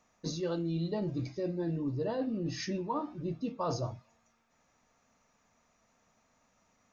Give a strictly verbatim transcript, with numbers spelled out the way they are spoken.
Imaziɣen yellan deg tama n udrar n Ccenwa di Tipaza.